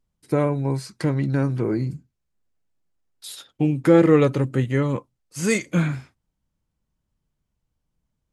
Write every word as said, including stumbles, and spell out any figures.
Estábamos caminando y un carro la atropelló. Sí,